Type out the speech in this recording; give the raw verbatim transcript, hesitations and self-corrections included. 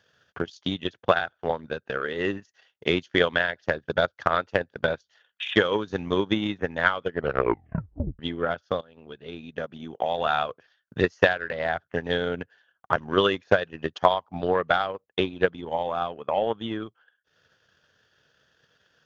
prestigious platform that there is. H B O Max has the best content, the best shows and movies, and now they're going to be wrestling with A E W All Out this Saturday afternoon. I'm really excited to talk more about A E W All Out with all of you.